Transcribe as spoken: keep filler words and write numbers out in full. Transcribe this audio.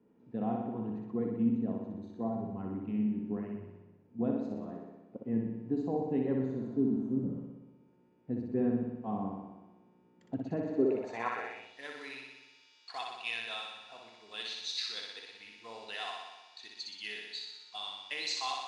that I've gone into great detail to describe in my Regain Your Brain website. And this whole thing, ever since Fukushima, has been um, a textbook example. Every propaganda and public relations trick that can be rolled out to, to use. Um, Ace Hop